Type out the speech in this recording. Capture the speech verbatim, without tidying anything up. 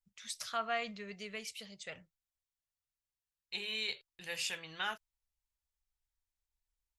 tout ce travail de, d'éveil spirituel. Et le cheminement,